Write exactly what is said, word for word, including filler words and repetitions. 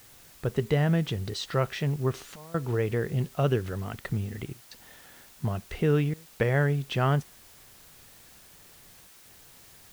but the damage and destruction were far greater in other Vermont communities. Montpelier, Barre, Johnson,